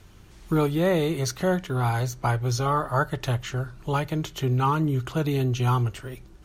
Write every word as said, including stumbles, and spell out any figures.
R'lyeh is characterized by bizarre architecture likened to non-Euclidean geometry.